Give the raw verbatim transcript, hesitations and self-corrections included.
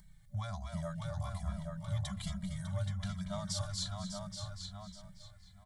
Well, well, well, well, well, you do keep me here. Why do you do the nonsense?